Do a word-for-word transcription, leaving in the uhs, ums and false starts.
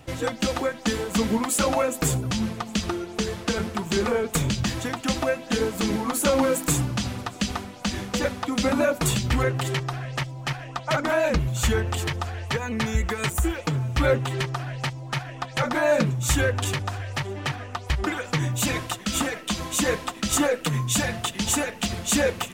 Shake your body, zungulusa west. Turn to the left. Shake your body, zungulusa west. Shake to the left, quick. Again, shake. Young niggas, quick. Again, shake. Shake, shake, shake, shake, shake, shake, shake.